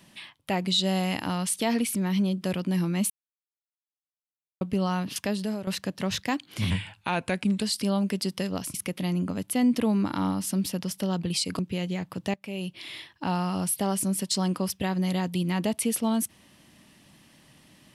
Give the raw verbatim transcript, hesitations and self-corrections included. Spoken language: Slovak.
Takže uh, stiahli si ma hneď do rodného mesta. Robila z každého rožka troška. Uh-huh. A takýmto štýlom, keďže to je vlastnícke tréningové centrum, a som sa dostala bližšie k olympiáde ako takej. A stala som sa členkou správnej rady nadácie Slovenska.